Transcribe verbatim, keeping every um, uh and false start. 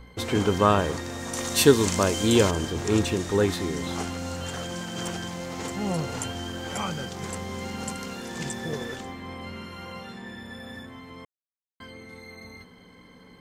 Western Divide, chiseled by eons of ancient glaciers. Oh, God, that's good.